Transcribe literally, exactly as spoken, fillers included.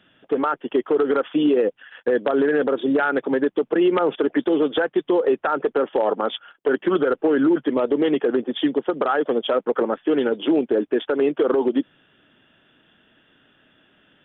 tematiche, coreografie, eh, ballerine brasiliane, come detto prima, un strepitoso gettito e tante performance, per chiudere poi l'ultima domenica il venticinque febbraio, quando c'è la proclamazione in aggiunta al testamento e il rogo di